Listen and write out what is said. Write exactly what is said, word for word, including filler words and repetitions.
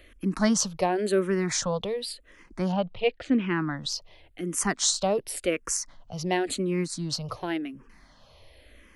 In place of guns over their shoulders, they had picks and hammers, and such stout sticks as mountaineers use in climbing.